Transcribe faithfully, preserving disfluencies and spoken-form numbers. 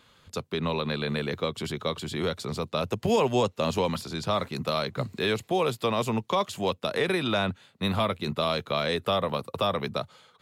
WhatsAppiin nolla neljä neljä kaksi yhdeksän kaksi yhdeksän yhdeksän nolla nolla, että puoli vuotta on Suomessa siis harkinta-aika. Ja jos puoliso on asunut kaksi vuotta erillään, niin harkinta-aikaa ei tarvita.